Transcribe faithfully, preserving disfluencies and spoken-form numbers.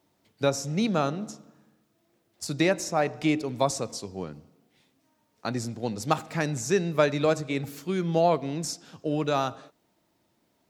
dass niemand zu der Zeit geht, um Wasser zu holen an diesen Brunnen. Das macht keinen Sinn, weil die Leute gehen früh morgens oder